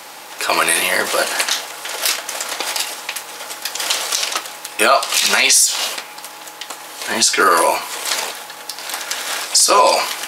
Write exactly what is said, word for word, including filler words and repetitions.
coming in here, but yep, nice, nice girl. So